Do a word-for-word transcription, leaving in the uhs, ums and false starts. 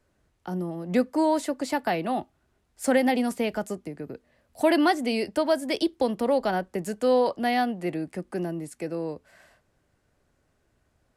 あの緑黄色社会のそれなりの生活っていう曲。これマジで飛ばずで一本撮ろうかなってずっと悩んでる曲なんですけど、